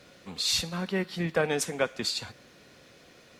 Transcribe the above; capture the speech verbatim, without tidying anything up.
심하게 길다는 생각 드시지 않나요?